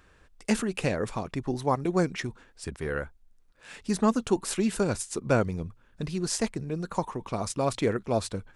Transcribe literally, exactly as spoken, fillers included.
"Every care of Hartlepool's wonder, won't you?" said Vera. "His mother took three firsts at Birmingham, and he was second in the cockerel class last year at Gloucester.